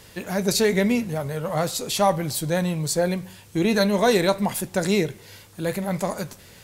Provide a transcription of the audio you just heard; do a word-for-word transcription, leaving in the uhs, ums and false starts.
هذا شيء جميل، يعني الشعب السوداني المسالم يريد أن يغير، يطمح في التغيير، لكن أن